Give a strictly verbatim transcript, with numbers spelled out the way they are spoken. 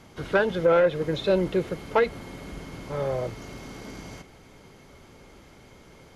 The friends of ours we're going to send them to for pipe uh,